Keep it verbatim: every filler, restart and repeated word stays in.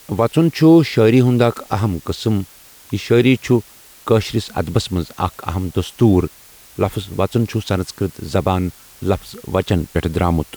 وَژُن چھُ شٲعری ہُنٛد اکھ اَہَم قٕسم یہِ شٲعری چھُ کٲشرِس اَدبس منٛز اکھ اَہَم دستور لفظ وَژُن چھُ سنسکرت زبان لفظ وچن پٮ۪ٹھٕ درٛامُت۔